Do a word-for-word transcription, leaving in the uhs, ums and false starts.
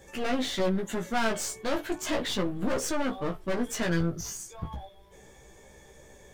legislation provides no protection whatsoever for the tenants.